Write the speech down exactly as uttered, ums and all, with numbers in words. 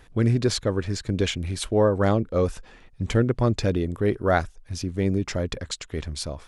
When he discovered his condition, he swore a round oath and turned upon Teddy in great wrath as he vainly tried to extricate himself.